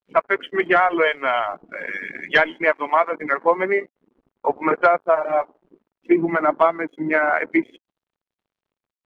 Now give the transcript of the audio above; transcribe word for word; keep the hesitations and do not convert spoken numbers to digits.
θα παίξουμε για, άλλο ένα, ε, για άλλη μια εβδομάδα την ερχόμενη, όπου μετά θα φύγουμε να πάμε σε μια επίσης